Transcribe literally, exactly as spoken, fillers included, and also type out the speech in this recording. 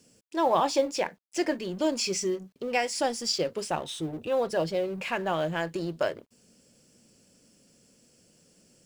那我要先讲这个理论，其实应该算是写不少书，因为我只有先看到了他第一本